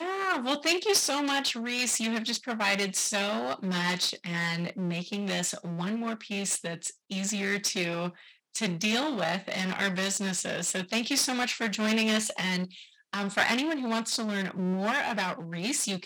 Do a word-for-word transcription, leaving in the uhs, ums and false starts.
Yeah, well, thank you so much, Reese. You have just provided so much and making this one more piece that's easier to to deal with in our businesses. So thank you so much for joining us. And um, for anyone who wants to learn more about Reese, you